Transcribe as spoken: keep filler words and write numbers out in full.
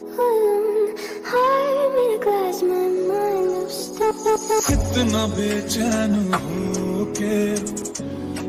कितना बेचैन हो के